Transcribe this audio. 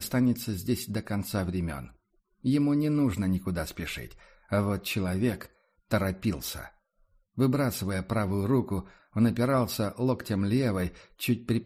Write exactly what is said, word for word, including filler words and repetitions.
останется здесь до конца времен. Ему не нужно никуда спешить, а вот человек торопился. Выбрасывая правую руку, он опирался локтем левой, чуть приподнимая